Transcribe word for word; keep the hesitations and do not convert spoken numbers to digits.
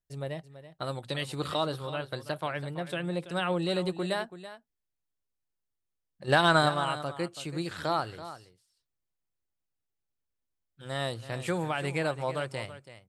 ده انا مقتنعش بيه خالص، موضوع الفلسفه وعلم النفس وعلم الاجتماع والليله دي كلها. لا انا ما اعتقدش بيه خالص. ماشي هنشوفه بعد كده في موضوع تاني.